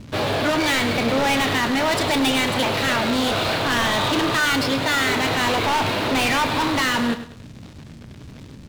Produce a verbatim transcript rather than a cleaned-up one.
ร่วมงานกันด้วยนะคะไม่ว่าจะเป็นในงานแถลงข่าวมีพี่น้ำตาลชลิตานะคะแล้วก็ในรอบห้องดำ